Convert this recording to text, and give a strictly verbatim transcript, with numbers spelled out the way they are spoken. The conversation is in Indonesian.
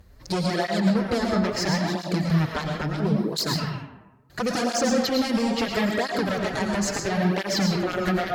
Jajaran Moda Pemeriksaan Keberatan Pemilu usai. Kedutaan besar Cina di Jakarta keberatan atas keterangan pers yang dikeluarkan